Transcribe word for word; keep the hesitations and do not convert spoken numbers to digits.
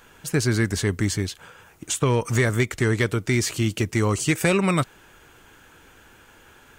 Στη συζήτηση επίσης στο διαδίκτυο για το τι ισχύει και τι όχι. Θέλουμε να